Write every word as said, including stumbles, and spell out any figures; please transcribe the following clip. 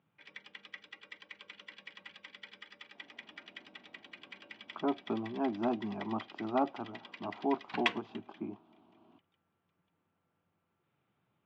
как поменять задние амортизаторы на форд фокусе три